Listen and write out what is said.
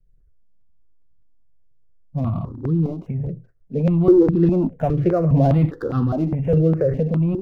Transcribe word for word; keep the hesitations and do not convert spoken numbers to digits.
हाँ वही है चीज़ है। लेकिन वही है कि लेकिन कम से कम हमारे हमारी टीचर बोलते ऐसे तो नहीं